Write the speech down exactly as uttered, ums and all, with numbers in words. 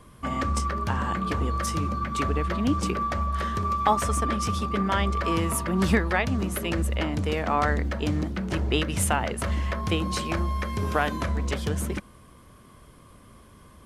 and uh, you'll be able to do whatever you need to. Also, something to keep in mind is when you're writing these things and they are in the baby size, they do run ridiculously